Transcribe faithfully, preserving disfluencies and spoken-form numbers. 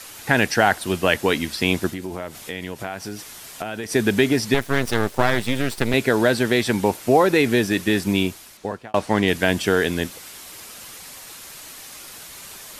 kind of tracks with like what you've seen for people who have annual passes. Uh, they said the biggest difference, it requires users to make a reservation before they visit Disney or California Adventure in the